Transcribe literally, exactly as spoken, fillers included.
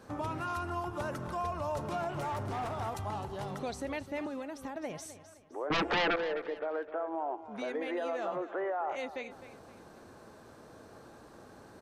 Banano del color de la papaya. José Mercé, muy buenas tardes. Buenas tardes, ¿qué tal estamos? Bienvenido.